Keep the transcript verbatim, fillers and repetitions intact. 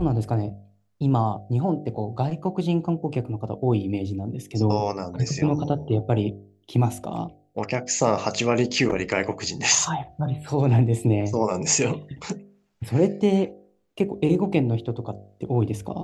うなんですかね。今、日本ってこう外国人観光客の方多いイメージなんですけど、そうなんです外国の方っよ。てやっぱり来ますか？お客さんはち割きゅう割外国人であ、す。やっぱりそうなんですね。そうなんですよ。それって結構英語圏の人とかって多いですか？